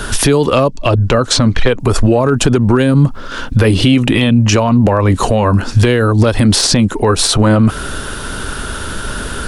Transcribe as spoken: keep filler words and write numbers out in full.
filled up a darksome pit with water to the brim. They heaved in John Barleycorn. There let him sink or swim.